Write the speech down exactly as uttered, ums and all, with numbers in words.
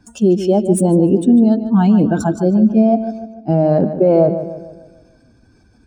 کیفیت زندگیتون میاد پایین، به خاطر اینکه به